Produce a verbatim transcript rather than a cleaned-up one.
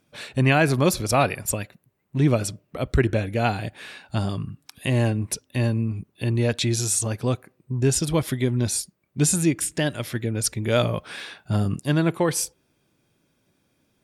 in the eyes of most of his audience, like Levi's a pretty bad guy. Um, and, and, and yet Jesus is like, look, this is what forgiveness, this is the extent of forgiveness can go. Um, and then of course,